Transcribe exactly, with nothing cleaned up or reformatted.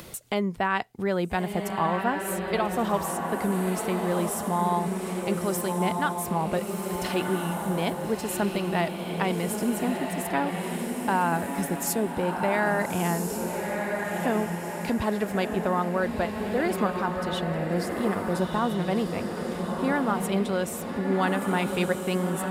And that really benefits all of us. It also helps the community stay really small and closely knit. Not small, but tightly knit, which is something that I missed in San Francisco because uh, it's so big there. And, you know, competitive might be the wrong word, but there is more competition there. There's, you know, there's a thousand of anything. Here in Los Angeles, one of my favorite things